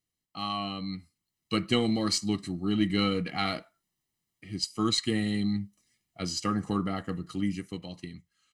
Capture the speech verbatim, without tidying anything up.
Um, but Dylan Morris looked really good at his first game as a starting quarterback of a collegiate football team.